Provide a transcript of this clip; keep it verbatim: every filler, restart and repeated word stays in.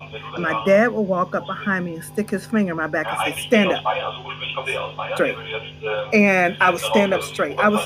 My dad will walk up behind me and stick his finger in my back and say, stand up straight. And I would stand up straight. I was